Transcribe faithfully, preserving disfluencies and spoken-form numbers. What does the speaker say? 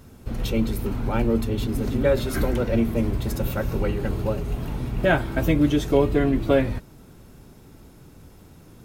Changes the line rotations, that you guys just don't let anything just affect the way you're going to play. Yeah, I think we just go out there and we play.